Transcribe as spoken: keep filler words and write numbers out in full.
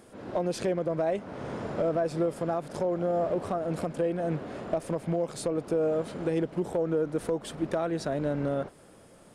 Ander schema dan wij. Uh, wij zullen vanavond gewoon uh, ook gaan, gaan trainen en ja, vanaf morgen zal het uh, de hele ploeg gewoon de, de focus op Italië zijn. En, uh,